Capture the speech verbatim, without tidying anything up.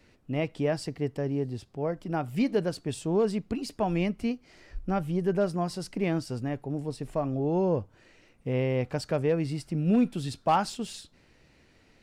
né, que é a Secretaria de Esporte, na vida das pessoas e principalmente na vida das nossas crianças, né? Como você falou, é, Cascavel existe muitos espaços